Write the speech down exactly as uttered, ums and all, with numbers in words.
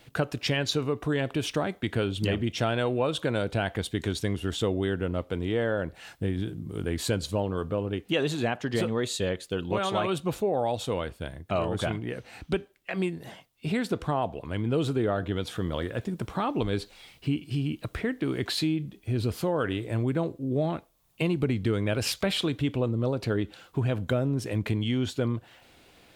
cut the chance of a preemptive strike because maybe yeah. China was going to attack us because things were so weird and up in the air and they they sense vulnerability. Yeah, this is after January sixth. There looks well, no, like... it was before also, I think. Oh, okay. Some, yeah. But, I mean, here's the problem. I mean, those are the arguments for Milley. I think the problem is he, he appeared to exceed his authority, and we don't want anybody doing that, especially people in the military who have guns and can use them.